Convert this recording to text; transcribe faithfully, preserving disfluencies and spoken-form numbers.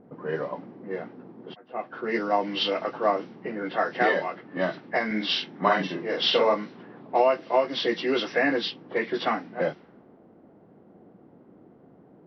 a Creator album. Yeah. Top Creator albums uh, across in your entire catalog. Yeah. yeah. And mine too. Yeah. So um, all I all I can say to you as a fan is take your time. Yeah.